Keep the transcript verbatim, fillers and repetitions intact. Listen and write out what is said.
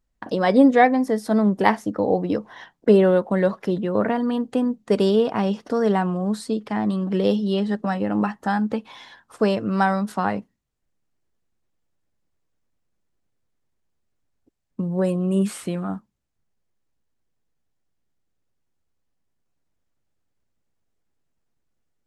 Imagine Dragons es- son un clásico, obvio, pero con los que yo realmente entré a esto de la música en inglés y eso que me ayudaron bastante fue Maroon cinco. Buenísima.